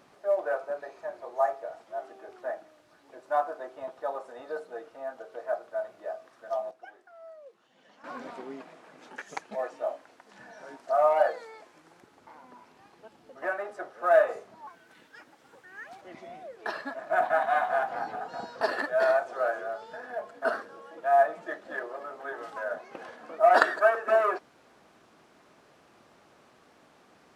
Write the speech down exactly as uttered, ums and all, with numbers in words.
kill them, then they tend to like us, and that's a good thing. It's not that they can't kill us and eat us, they can, but they haven't done it yet. It's been almost a week. Or so. All right. We're going to need to pray. Yeah, that's right. Huh? Nah, he's too cute. We'll just leave him there. All right, to pray today is